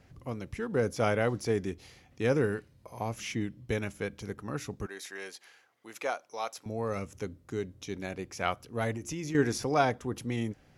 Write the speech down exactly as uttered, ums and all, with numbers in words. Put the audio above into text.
On the purebred side, I would say the, the other offshoot benefit to the commercial producer is we've got lots more of the good genetics out there, right? It's easier to select, which means